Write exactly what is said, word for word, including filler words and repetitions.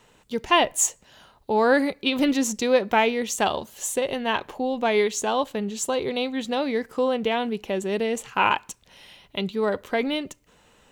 your pets, or even just do it by yourself. Sit in that pool by yourself and just let your neighbors know you're cooling down because it is hot and you are pregnant